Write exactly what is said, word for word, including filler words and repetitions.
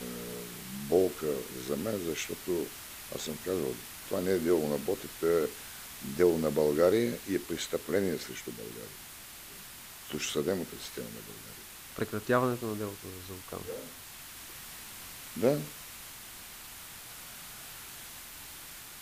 болка за мен, защото аз съм казал, това не е дело на Ботев, това е дело на България и е престъпление срещу България. Срещу съдебната система на България. Прекратяването на делото за Лукан. Да. Да.